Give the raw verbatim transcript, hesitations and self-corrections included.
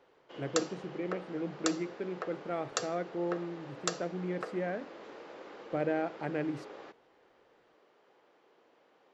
La Corte Suprema generó un proyecto en el cual trabajaba con distintas universidades para analizar